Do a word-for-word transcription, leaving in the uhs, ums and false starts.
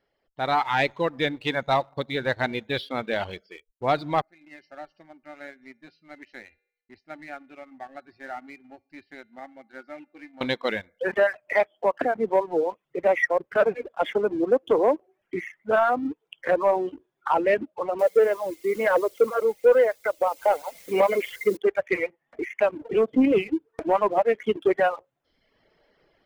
তারা আয়কর দেন কিনা তাও খতিয়ে দেখার নির্দেশনা দেওয়া হয়েছে। ওয়াজ মাহফিল নিয়ে স্বরাষ্ট্র মন্ত্রণালয়ের নির্দেশনা বিষয়ে ইসলামী আন্দোলন বাংলাদেশের আমির মুফতি সৈয়দ মোহাম্মদ রেজাউল করিম মনে করেন, এটা এক কথা আমি বলবো, এটা সরকারের আসলে মূলত ইসলাম এবং আলেম ওলামাদের এবং দিনী আলোচনার উপরে একটা বাধা। মানুষ কিন্তু এটাকে ইসলাম বিরোধী মনোভাবে কিন্তু এটা